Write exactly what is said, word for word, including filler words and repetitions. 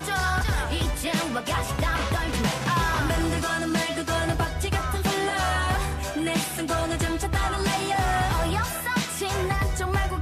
이젠와 같이 땀 떨지 마 만들거나 말거나 박쥐 같은 컬러 내 성공을 점차 따를래요 어이없어 친한 쪽 말고